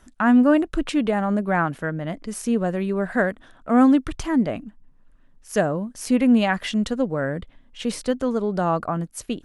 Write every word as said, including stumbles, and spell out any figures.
I'm going to put you down on the ground for a minute to see whether you were hurt or only pretending." So, suiting the action to the word, she stood the little dog on its feet.